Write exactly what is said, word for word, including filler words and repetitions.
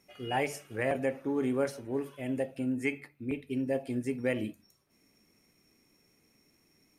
lies where the two rivers Wolf and the Kinzig meet in the Kinzig Valley.